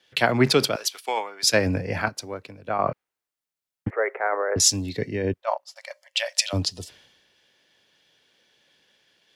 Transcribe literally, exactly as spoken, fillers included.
And we talked about this before. We were saying that it had to work in the dark. Infrared cameras, and you got your dots that get projected onto the.